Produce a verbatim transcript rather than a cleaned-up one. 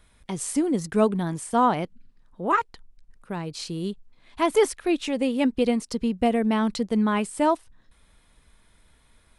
As soon as Grognon saw it, "What!" cried she, "has this creature the impudence to be better mounted than myself?"